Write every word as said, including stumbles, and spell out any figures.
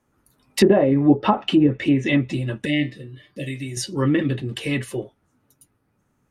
Today, Wupatki appears empty and abandoned, but it is remembered and cared for.